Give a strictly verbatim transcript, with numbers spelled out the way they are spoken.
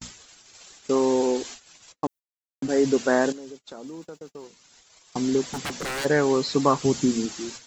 तो भाई दोपहर में जब चालू होता था तो हम लोग की जो प्रेयर है वो सुबह होती नहीं थी।